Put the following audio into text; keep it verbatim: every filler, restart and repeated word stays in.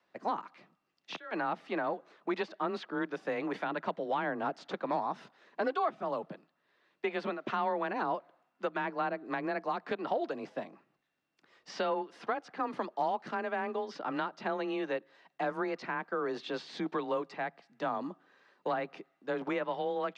like lock. Sure enough, you know, we just unscrewed the thing, we found a couple wire nuts, took them off, and the door fell open. Because when the power went out, the magnetic, magnetic lock couldn't hold anything. So threats come from all kind of angles. I'm not telling you that every attacker is just super low-tech dumb. Like, there, we have a whole electronic